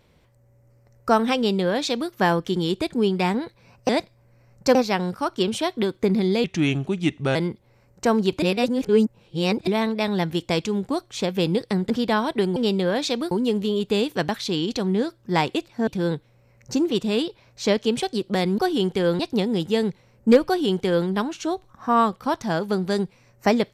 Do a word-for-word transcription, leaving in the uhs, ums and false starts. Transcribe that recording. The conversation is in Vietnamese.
Còn hai ngày nữa sẽ bước vào kỳ nghỉ Tết Nguyên đán. Tết, trong rằng khó kiểm soát được tình hình lây truyền của dịch bệnh. Trong dịp Tết như Tuyên, hiện Loan đang làm việc tại Trung Quốc sẽ về nước ăn Tết. Khi đó, đội ngũ ngày nữa sẽ bước của nhân viên y tế và bác sĩ trong nước lại ít hơn thường. Chính vì thế, Sở Kiểm soát Dịch bệnh có hiện tượng nhắc nhở người dân nếu có hiện tượng nóng sốt, ho, khó thở vân vân phải lập